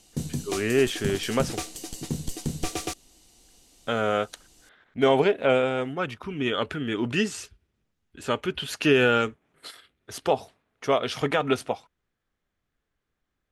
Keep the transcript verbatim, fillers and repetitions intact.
Oui, je suis, je suis maçon. Euh, mais en vrai, euh, moi, du coup, mes, un peu mes hobbies, c'est un peu tout ce qui est euh, sport. Tu vois, je regarde le sport.